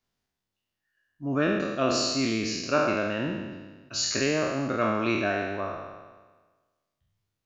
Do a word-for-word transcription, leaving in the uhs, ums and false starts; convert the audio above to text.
Movent els cilis ràpidament, es crea un remolí d'aigua.